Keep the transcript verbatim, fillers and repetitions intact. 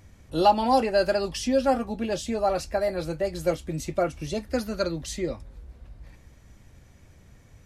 La memòria de traducció és la recopilació de les cadenes de text dels principals projectes de traducció.